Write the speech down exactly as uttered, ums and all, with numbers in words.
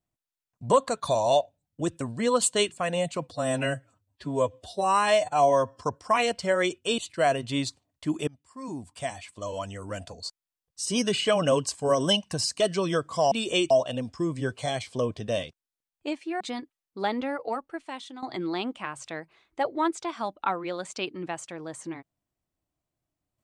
Book a call with the Real Estate Financial Planner to apply our proprietary eight strategies to improve cash flow on your rentals. See the show notes for a link to schedule your call and improve your cash flow today. If you're an agent, lender, or professional in Lancaster that wants to help our real estate investor listener,